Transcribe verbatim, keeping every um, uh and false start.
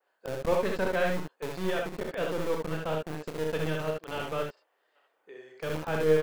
ፕሮፌሰር ጋይም እዚ ኣብ ኢትዮጵያ ዘሎ ኩነታት ስደተኛታት ምናልባት ከም ሓደ